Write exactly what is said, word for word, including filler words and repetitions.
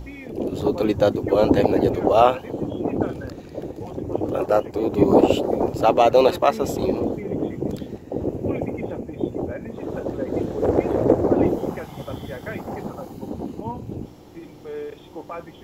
Sou Tolitado Bando, terminando de adubar. Plantar tudo. Sabadão nós passa assim, ó.